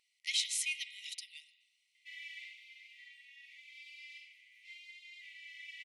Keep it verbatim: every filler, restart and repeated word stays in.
I shall see them afterward.